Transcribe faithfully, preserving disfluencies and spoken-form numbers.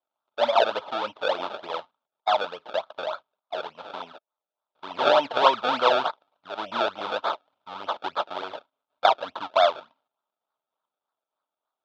Then out of the two employees here, out of the truck there, out of the machine. We go on to Dingo's little yield unit, and we stood still, back in two thousand.